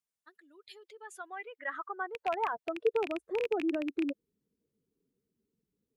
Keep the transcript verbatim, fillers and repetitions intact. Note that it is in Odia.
ବ୍ୟାଙ୍କ ଲୁଟ୍ ହେଉଥିବା ସମୟରେ ଗ୍ରାହକମାନେ ତଳେ ଆତଙ୍କିତ ଅବସ୍ଥାରେ ପଡ଼ି ରହିଥିଲେ।